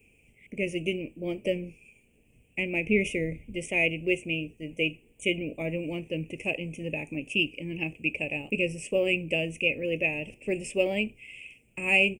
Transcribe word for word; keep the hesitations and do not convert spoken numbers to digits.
because I didn't want them, and my piercer decided with me that they didn't, I didn't want them to cut into the back of my cheek and then have to be cut out, because the swelling does get really bad. For the swelling, I